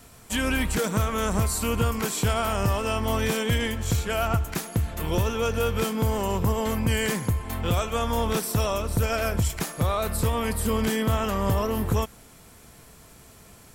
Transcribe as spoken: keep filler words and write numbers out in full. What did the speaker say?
جوری که همه حسودم بشن آدمای این شهر، قول بده بمونی قلبمو بسازش، حتی میتونی من آروم کنی.